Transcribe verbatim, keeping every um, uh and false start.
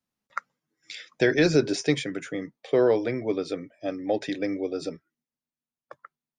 There is a distinction between plurilingualism and multilingualism.